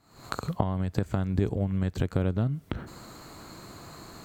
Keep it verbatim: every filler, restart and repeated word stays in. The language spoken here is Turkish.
Ahmet Efendi on metrekareden